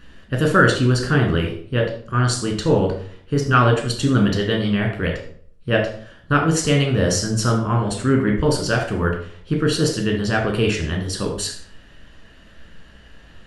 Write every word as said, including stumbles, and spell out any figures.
At the first he was kindly, yet honestly told his knowledge was too limited and inaccurate. Yet, notwithstanding this and some almost rude repulses afterward, he persisted in his application and his hopes.